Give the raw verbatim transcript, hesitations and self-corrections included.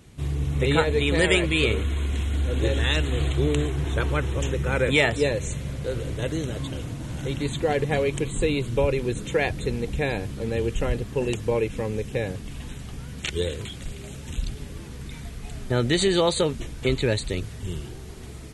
The, the, the living being. The man who suffered from the car accident. Yes. Yes. That is natural. He described how he could see his body was trapped in the car and they were trying to pull his body from the car. Yes. Now this is also interesting. Hmm.